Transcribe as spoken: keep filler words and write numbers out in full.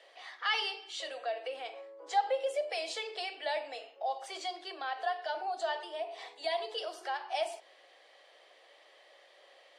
आइए शुरू करते हैं। जब भी किसी पेशेंट के ब्लड में ऑक्सीजन की मात्रा कम हो जाती है, यानी कि उसका एस